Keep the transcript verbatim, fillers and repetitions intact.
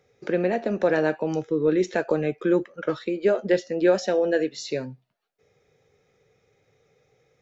Su primera temporada como futbolista con el club rojillo descendió a Segunda División.